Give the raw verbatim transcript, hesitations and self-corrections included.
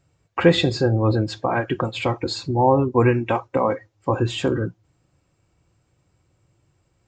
Christensen was inspired to construct a small wooden duck toy for his children.